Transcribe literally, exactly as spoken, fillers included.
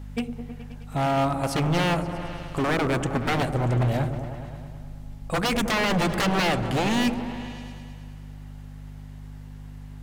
uh, asingnya keluar udah cukup banyak teman-teman ya. Oke, kita lanjutkan lagi